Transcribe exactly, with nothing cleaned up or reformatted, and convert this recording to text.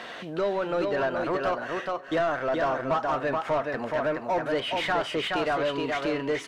două noi de la Naruto, iar la Dharma avem foarte multe, avem optzeci și șase știri, avem știri despre